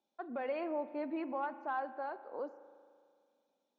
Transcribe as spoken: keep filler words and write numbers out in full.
बहुत बड़े होके भी बहुत साल तक उस